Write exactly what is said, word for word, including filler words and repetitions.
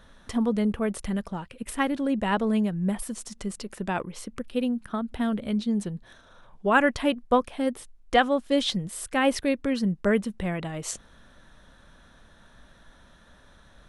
tumbled in towards ten o'clock, excitedly babbling a mess of statistics about reciprocating compound engines and watertight bulkheads, devilfish and skyscrapers and birds of paradise.